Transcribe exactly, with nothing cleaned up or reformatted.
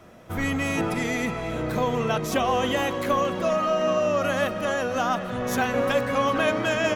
Finiti con la gioia e col dolore della gente come me.